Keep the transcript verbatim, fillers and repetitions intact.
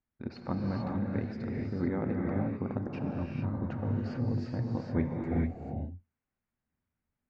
It is fundamentally based on the periodic reproduction of natural resource cycle waveform.